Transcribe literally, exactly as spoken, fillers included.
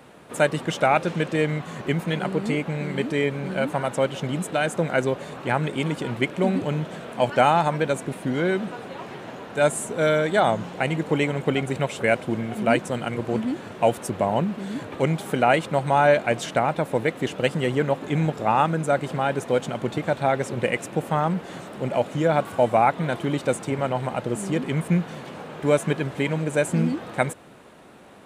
Zeitig gestartet mit dem Impfen in Apotheken, mit den äh, pharmazeutischen Dienstleistungen. Also die haben eine ähnliche Entwicklung und auch da haben wir das Gefühl, dass äh, ja, einige Kolleginnen und Kollegen sich noch schwer tun, vielleicht so ein Angebot mhm. aufzubauen. Mhm. Und vielleicht nochmal als Starter vorweg, wir sprechen ja hier noch im Rahmen, sage ich mal, des Deutschen Apothekertages und der Expo-Pharm. Und auch hier hat Frau Waken natürlich das Thema nochmal adressiert, mhm. Impfen. Du hast mit im Plenum gesessen, mhm. kannst